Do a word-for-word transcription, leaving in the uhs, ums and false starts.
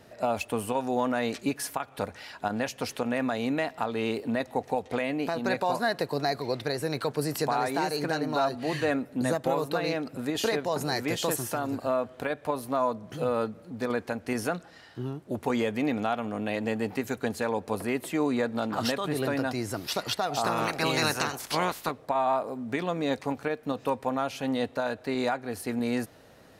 što zovu onaj X faktor. Nešto što nema ime, ali neko ko pleni... Pa prepoznajete kod nekog od predstavnika opozicije, da li starijih, da li mlađih? Pa iskren da budem, ne poznajem. Više sam prepoznao diletantizam u pojedinim, naravno, ne identifikujem celu opoziciju. Jedna nepristojna... A što diletantizam? Šta vam je bilo diletantstvo? Pa bilo mi je konkretno to ponašanje, ti agresivni iz...